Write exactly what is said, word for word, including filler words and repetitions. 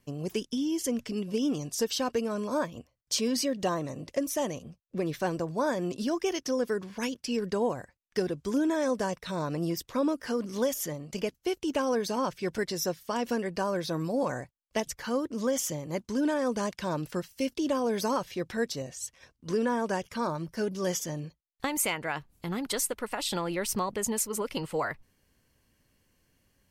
with the ease and convenience of shopping online. Choose your diamond and setting. When you find the one, you'll get it delivered right to your door. Go to Blue Nile dot com and use promo code LISTEN to get fifty dollars off your purchase of five hundred dollars or more. That's code LISTEN at Blue Nile dot com for fifty dollars off your purchase. Blue Nile dot com, code LISTEN. I'm Sandra, and I'm just the professional your small business was looking for.